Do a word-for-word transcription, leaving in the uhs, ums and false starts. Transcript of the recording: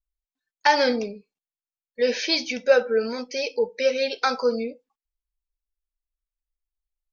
Anonyme. Le fils du peuple monté au péril inconnu